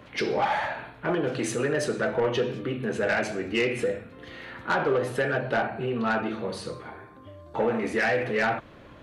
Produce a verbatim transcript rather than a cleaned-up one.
čuo. Aminokiseline su također bitne za razvoj djece, adolescenata i mladih osoba. Kolen iz jajeta jako